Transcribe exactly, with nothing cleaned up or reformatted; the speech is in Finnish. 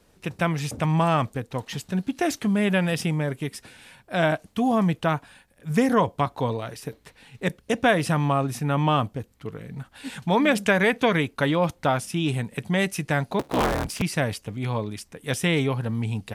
tämmöisistä maanpetoksista, niin pitäisikö meidän esimerkiksi ää, tuomita veropakolaiset epäisänmaallisina maanpettureina? Mun mielestä tämä retoriikka johtaa siihen, että me etsitään koko ajan sisäistä vihollista ja se ei johda mihinkään